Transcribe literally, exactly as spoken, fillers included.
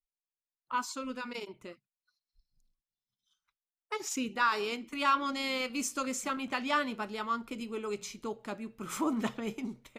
assolutamente. Eh sì, dai, entriamo ne... visto che siamo italiani, parliamo anche di quello che ci tocca più profondamente.